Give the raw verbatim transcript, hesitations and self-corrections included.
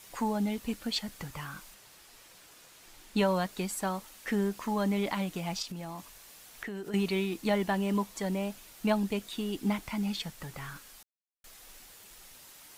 구원을 베푸셨도다. 여호와께서 그 구원을 알게 하시며 그 의를 열방의 목전에 명백히 나타내셨도다.